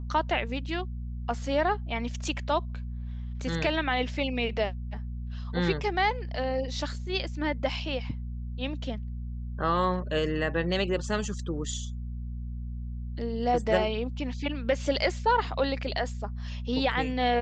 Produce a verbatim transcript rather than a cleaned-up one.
مقاطع فيديو قصيرة يعني في تيك توك تتكلم عن الفيلم ده. وفي كمان شخصية اسمها الدحيح يمكن اه البرنامج ده بس انا ما شفتوش. لا بس ده ده يمكن فيلم، بس القصة رح أقول لك القصة هي اوكي عن